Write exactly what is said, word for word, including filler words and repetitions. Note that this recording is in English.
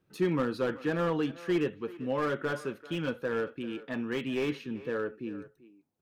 Tumors are generally treated with more aggressive chemotherapy and radiation therapy.